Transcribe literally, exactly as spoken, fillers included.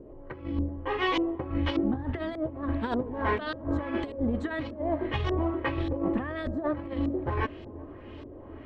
Maddalena ha una faccia intelligente tra la gente.